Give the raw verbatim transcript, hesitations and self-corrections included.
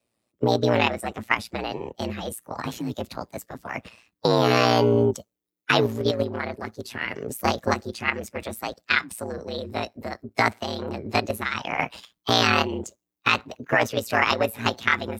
maybe when I was like a freshman in, in high school. I feel like I've told this before. And I really wanted Lucky Charms. Like, Lucky Charms were just like absolutely the, the, the thing, the desire. And at the grocery store, I was like having